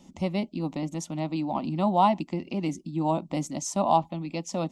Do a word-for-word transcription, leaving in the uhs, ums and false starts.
pivot your business whenever you want. You know why? Because it is your business. So often we get so